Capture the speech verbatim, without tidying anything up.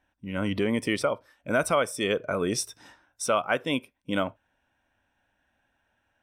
You know, you're doing it to yourself. And that's how I see it, at least. So I think, you know,